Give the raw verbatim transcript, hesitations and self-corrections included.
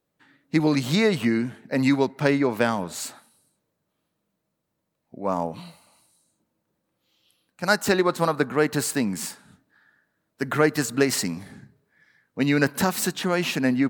He will hear you and you will pay your vows. Wow. Can I tell you what's one of the greatest things? The greatest blessing. When you're in a tough situation and you